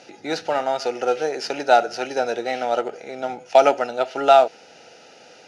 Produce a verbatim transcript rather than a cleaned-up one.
Use பண்ணணும் சொல்கிறது சொல்லி தர சொல்லி தந்துருக்கேன். இன்னும் வர இன்னும் ஃபாலோ பண்ணுங்கள். ஃபுல்லாக